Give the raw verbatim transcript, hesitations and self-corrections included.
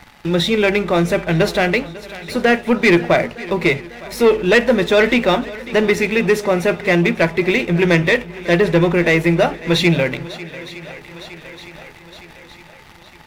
machine learning concept understanding, so that would be required. Okay, so let the maturity come, then basically this concept can be practically implemented, that is democratizing the machine learning.